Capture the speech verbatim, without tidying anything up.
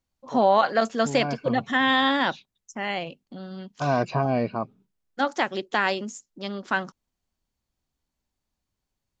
เพราะเราเราเสพที่คุใช่ครับณภาพใช่อืมอ่าใช่ครับนอกจากลิปตายังยังฟัง